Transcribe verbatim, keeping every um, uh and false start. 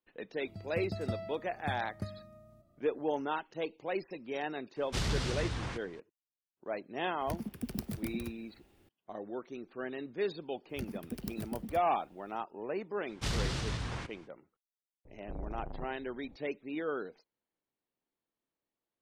that take place in the book of Acts that will not take place again until the tribulation period. Right now, we are working for an invisible kingdom, the kingdom of God. We're not laboring for a visible kingdom, and we're not trying to retake the earth.